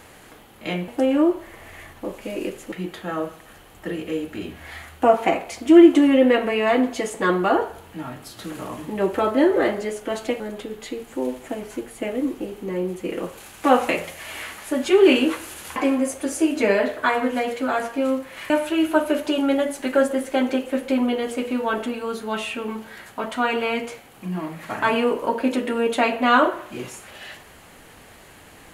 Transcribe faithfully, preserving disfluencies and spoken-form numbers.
And for you, okay, it's P twelve three A B. Perfect. Julie, do you remember your N H S number? No, it's too long. No problem. I'll just cross check. one, two, three, four, five, six, seven, eight, nine, zero. Perfect. So Julie, starting this procedure, I would like to ask you, you're free for fifteen minutes because this can take fifteen minutes if you want to use washroom or toilet. No, I'm fine. Are you okay to do it right now? Yes.